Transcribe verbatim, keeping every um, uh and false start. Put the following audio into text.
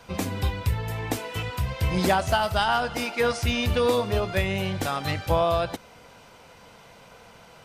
E a saudade que eu sinto, meu bem, também pode